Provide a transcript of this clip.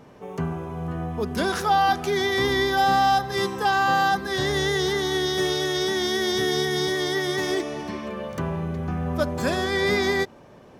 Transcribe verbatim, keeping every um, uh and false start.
ותחכי עמיתני ותהי